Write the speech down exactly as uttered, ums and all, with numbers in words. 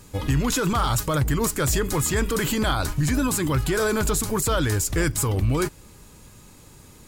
y muchas más para que luzca cien por ciento original. Visítanos en cualquiera de nuestras sucursales. Etso, Mode